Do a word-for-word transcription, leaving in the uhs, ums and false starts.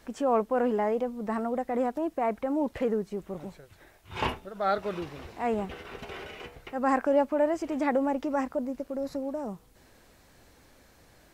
किछि अल्प रहिला एटा धान गुडा काढिया पे पाइप टा मु उठै दोची ऊपर को एटा बाहर कर दउ आया बाहर करिया पड़े सिटी झाड़ू मार के बाहर कर देते पड़ो सब गुडा।